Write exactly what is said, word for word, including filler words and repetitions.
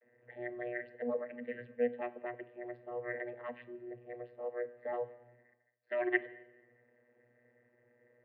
layer layers. And what we're going to do is we're going to talk about the camera solver and the options in the camera solver itself. So in the